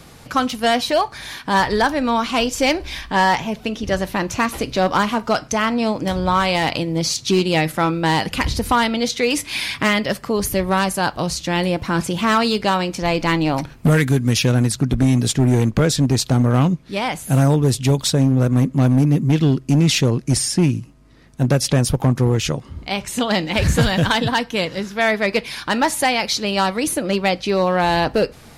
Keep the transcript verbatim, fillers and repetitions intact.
Controversial, uh, love him or hate him, uh, I think he does a fantastic job. I have got Daniel Nalaya in the studio from uh, the Catch the Fire Ministries and of course the Rise Up Australia Party. How are you going today, Daniel? Very good, Michelle, and it's good to be in the studio in person this time around. Yes. And I always joke saying that my, my middle initial is C. And that stands for controversial. Excellent, excellent. I like it. It's very, very good. I must say, actually, I recently read your uh, book,